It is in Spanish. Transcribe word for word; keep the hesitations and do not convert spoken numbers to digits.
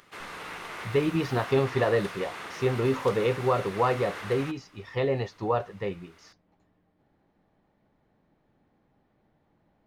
Davis nació en Filadelfia, siendo hijo de Edward Wyatt Davis y Helen Stuart Davis.